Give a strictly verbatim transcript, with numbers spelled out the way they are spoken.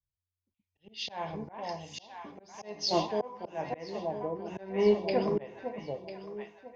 Richard Bach possède son propre label nommé Curbel.